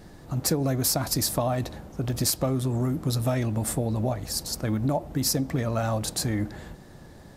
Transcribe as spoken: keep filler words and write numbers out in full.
until they were satisfied that a disposal route was available for the wastes. They would not be simply allowed to